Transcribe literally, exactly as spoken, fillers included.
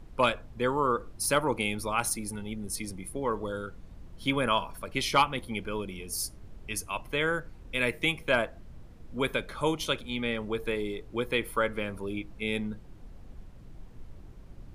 But there were several games last season and even the season before where he went off. Like, his shot-making ability is is up there. And I think that with a coach like Ime and with a with a Fred VanVleet in